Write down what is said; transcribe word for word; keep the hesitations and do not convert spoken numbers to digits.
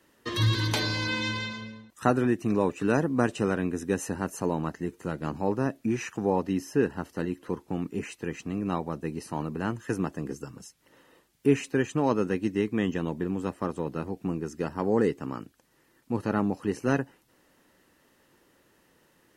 Qadrli tinglovchilar, barchalaringizga sihat salomatlik tilagan holda Ishq vodiysi haftalik turkum eshittirishning navbatdagi soni bilan xizmatingizdamiz. Eshittirishni odatdagidek men janob Muzaffarzoda hukmingizga havola etaman. Muhtaram muxlislar,